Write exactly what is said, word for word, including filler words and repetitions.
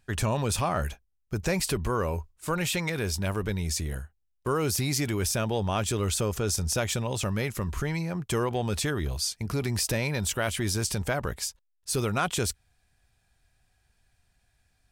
Your home was hard, but thanks to Burrow, furnishing it has never been easier. Burrow's easy-to-assemble modular sofas and sectionals are made from premium, durable materials, including stain and scratch-resistant fabrics. So they're not just